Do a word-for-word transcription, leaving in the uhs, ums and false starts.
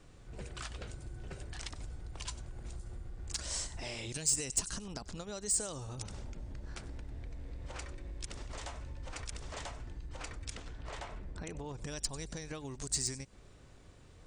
에이, 이런 시대에 착한 놈 나쁜 놈이 어딨어. 아니 뭐 내가 정의편이라고 울부짖으니